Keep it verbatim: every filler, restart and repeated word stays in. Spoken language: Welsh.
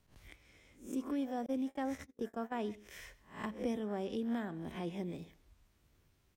Digwyddodd i ni gael ychydig o faip a berwau ei mam rhai hynny.